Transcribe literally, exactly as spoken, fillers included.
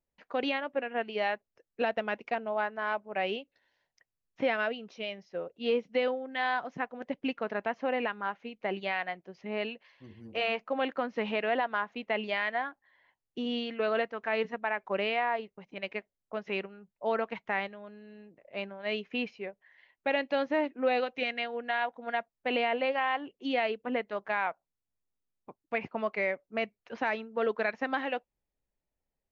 Es coreano, pero en realidad la temática no va nada por ahí. Se llama Vincenzo y es de una, o sea, ¿cómo te explico? Trata sobre la mafia italiana. Entonces él Ujú. es como el consejero de la mafia italiana y luego le toca irse para Corea y pues tiene que conseguir un oro que está en un, en un edificio. Pero entonces luego tiene una, como una pelea legal y ahí pues le toca pues como que, met- o sea, involucrarse más en lo